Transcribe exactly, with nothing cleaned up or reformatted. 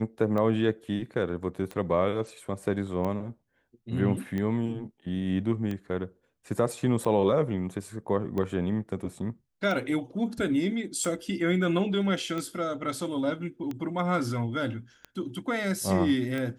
terminar o dia aqui, cara, vou ter trabalho, assistir uma sériezona, ver um Uhum. filme e dormir, cara. Você tá assistindo o Solo Leveling? Não sei se você co- gosta de anime tanto assim. Cara, eu curto anime, só que eu ainda não dei uma chance pra, pra Solo Leveling por, por uma razão, velho. Tu, tu Ah, conhece. é,